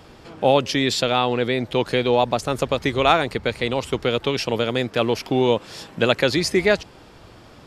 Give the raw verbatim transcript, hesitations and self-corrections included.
Oggi sarà un evento credo abbastanza particolare, anche perché i nostri operatori sono veramente all'oscuro della casistica.